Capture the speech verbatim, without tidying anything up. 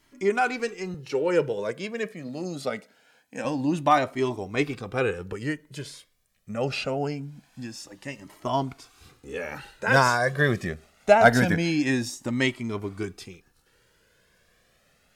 You're not even enjoyable. Like, even if you lose, like, you know, lose by a field goal, make it competitive, but you're just no showing, just like getting thumped. Yeah. That's, nah, I agree with you. That to me is the making of a good team.